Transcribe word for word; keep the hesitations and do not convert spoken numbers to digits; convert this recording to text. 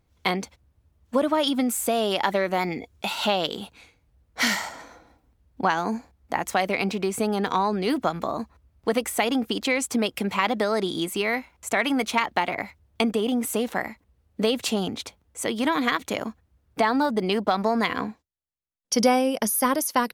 And what do I even say other than, hey? Well, that's why they're introducing an all-new Bumble, with exciting features to make compatibility easier, starting the chat better, and dating safer. They've changed, so you don't have to. Download the new Bumble now. Today, a satisfaction